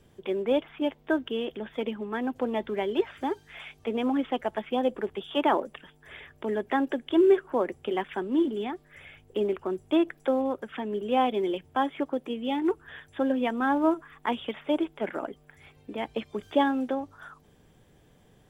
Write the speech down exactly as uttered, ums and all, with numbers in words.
Entender, ¿cierto?, que los seres humanos por naturaleza tenemos esa capacidad de proteger a otros. Por lo tanto, ¿quién mejor que la familia, en el contexto familiar, en el espacio cotidiano, son los llamados a ejercer este rol, ya escuchando,